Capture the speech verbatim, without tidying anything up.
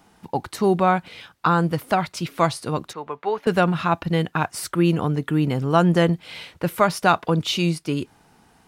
October and the thirty-first of October, both of them happening at Screen on the Green in London. The first up on Tuesday